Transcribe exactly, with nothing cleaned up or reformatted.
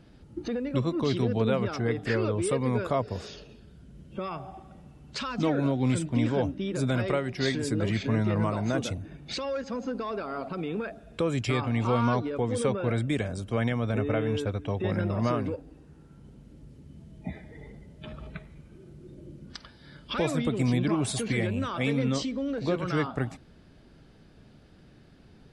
Duha koji ubodava човек трябва да е особено капав. Много, много ниско ниво, за да направи човек да се държи по ненормален начин. Този, чието ниво е малко по-високо, разбира, затова няма да направи нещата толкова ненормални. После пък има и друго състояние, а именно, когато човек практикува